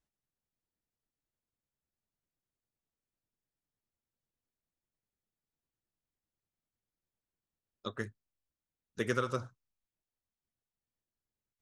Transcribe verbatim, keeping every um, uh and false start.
Ok. ¿De qué trata?